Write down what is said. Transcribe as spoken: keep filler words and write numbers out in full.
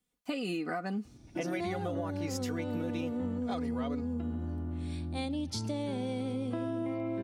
Hey, Robin. And Radio Milwaukee's Tariq Moody. Howdy, Robin. And each day